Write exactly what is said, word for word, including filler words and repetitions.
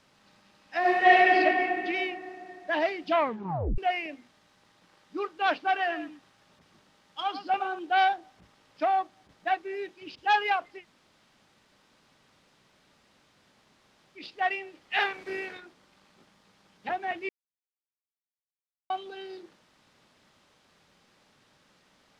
Evleri sevinci ve heyecanlıyım. Yurttaşlarım az zamanda çok ve büyük işler yaptı. İşlerin en büyük temeli